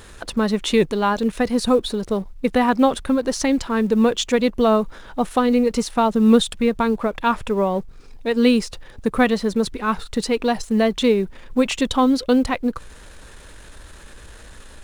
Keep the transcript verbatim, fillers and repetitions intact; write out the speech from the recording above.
That might have cheered the lad and fed his hopes a little, if there had not come at the same time the much-dreaded blow of finding that his father must be a bankrupt after all. At least, the creditors must be asked to take less than their due, which to Tom's untechnical